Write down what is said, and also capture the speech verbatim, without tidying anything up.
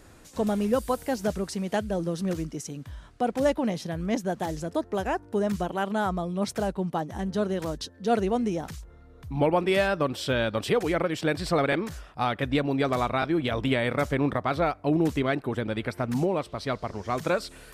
com a millor podcast de proximitat del dos mil vint-i-cinc. Per poder conèixer més detalls de tot plegat, podem parlar-ne amb el nostre company, en Jordi Roig. Jordi, bon dia. Molt bon dia. Doncs, eh, doncs sí, avui a Ràdio Silenci celebrem aquest Dia Mundial de la Ràdio i el Dia R, fent un repàs a un últim any que us hem de dir que ha estat molt especial per nosaltres.